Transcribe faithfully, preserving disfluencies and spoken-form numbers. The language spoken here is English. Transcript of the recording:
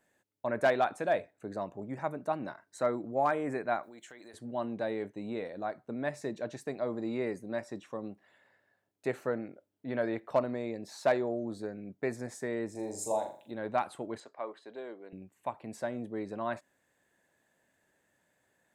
On a day like today, for example, you haven't done that. So why is it that we treat this one day of the year? Like the message, I just think over the years, the message from different, you know, the economy and sales and businesses is like, you know, that's what we're supposed to do. And fucking Sainsbury's and I